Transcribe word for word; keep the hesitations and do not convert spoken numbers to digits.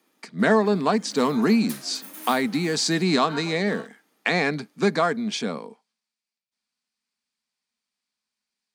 Marilyn Lightstone reads, Idea City on the Air, and The Garden Show.